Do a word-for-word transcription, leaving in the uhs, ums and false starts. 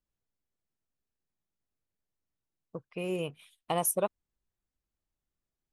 اوكي. انا الصراحه